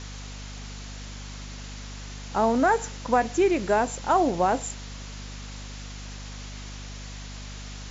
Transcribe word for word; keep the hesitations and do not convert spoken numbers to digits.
А у нас в квартире газ, а у вас?